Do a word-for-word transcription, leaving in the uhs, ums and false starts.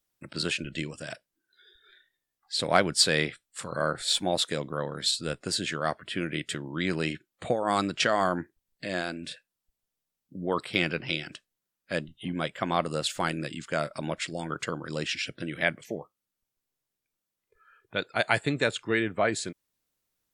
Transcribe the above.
in a position to deal with that. So I would say for our small scale growers that this is your opportunity to really pour on the charm and work hand in hand. And you might come out of this finding that you've got a much longer term relationship than you had before. That I, I think that's great advice. And